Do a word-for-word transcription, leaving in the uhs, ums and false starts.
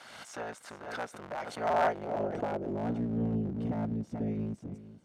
access to the custom backyard, you know, private laundry room, cabinet space,